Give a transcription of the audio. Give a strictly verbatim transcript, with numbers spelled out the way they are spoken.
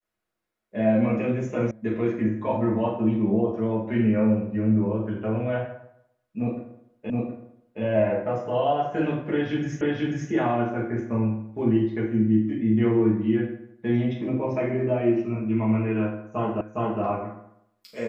é, manter a distância depois que cobre o voto um do outro, a opinião de um do outro. Então, não é, não, não, é, tá só sendo prejudici prejudicial essa questão política, assim, de ideologia. Tem gente que não consegue lidar isso, né, de uma maneira saudável.